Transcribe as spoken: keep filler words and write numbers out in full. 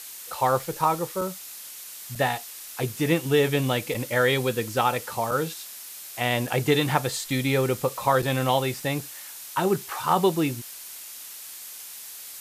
car photographer that I didn't live in like an area with exotic cars and I didn't have a studio to put cars in and all these things, I would probably